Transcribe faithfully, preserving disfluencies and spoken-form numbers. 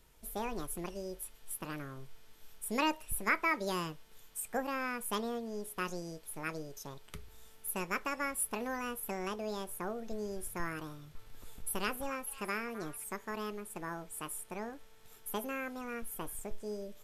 Silně smrdíc stranou. Smrt svatabě, skuhrá senilní stařík slavíček. Svatava strnule sleduje soudní soaré. Srazila schválně s sochorem svou sestru, seznámila se sutí